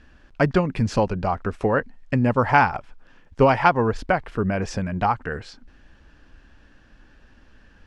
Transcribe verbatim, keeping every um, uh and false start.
I don't consult a doctor for it, and never have, though I have a respect for medicine and doctors.